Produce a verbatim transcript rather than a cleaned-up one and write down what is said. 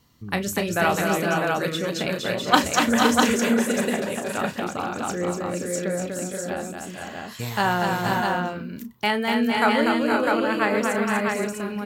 I'm just thinking about all the ritual change last time. And then probably probably hire some hire someone